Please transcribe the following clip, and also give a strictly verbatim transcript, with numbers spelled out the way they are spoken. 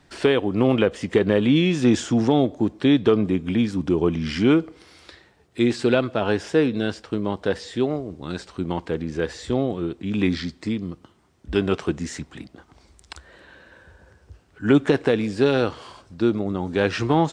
faire au nom de la psychanalyse et souvent aux côtés d'hommes d'église ou de religieux. Et cela me paraissait une instrumentation ou instrumentalisation euh, illégitime de notre discipline. Le catalyseur de mon engagement,